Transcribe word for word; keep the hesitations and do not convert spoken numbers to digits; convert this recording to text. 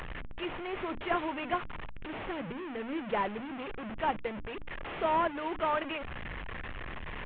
ਕਿਸਨੇ ਸੋਚਿਆ ਹੋਵੇਗਾ ਸਾਡੀ ਨਵੀਂ ਗੈਲਰੀ ਦੇ ਉਦਘਾਟਨ 'ਤੇ ਸੌ ਲੋਕ ਆਉਣਗੇ।